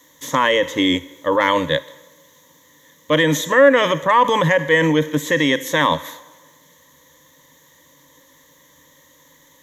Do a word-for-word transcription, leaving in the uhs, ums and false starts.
society around it. But in Smyrna, the problem had been with the city itself.